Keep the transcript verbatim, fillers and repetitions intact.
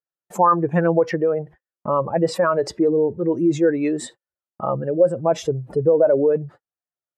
form, depending on what you're doing. Um, I just found it to be a little little easier to use. Um, and it wasn't much to, to build out of wood.